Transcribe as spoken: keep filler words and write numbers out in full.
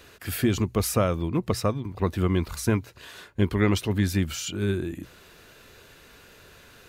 que fez no passado, no passado relativamente recente, em programas televisivos.